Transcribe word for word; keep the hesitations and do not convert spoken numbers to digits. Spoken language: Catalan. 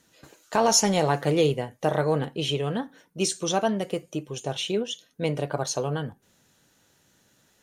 Cal assenyalar que Lleida, Tarragona i Girona disposaven d'aquest tipus d'arxius mentre que Barcelona no.